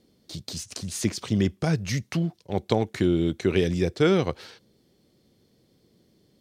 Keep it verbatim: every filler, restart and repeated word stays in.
qui, qui, qui s'exprimait pas du tout en tant que, que réalisateur.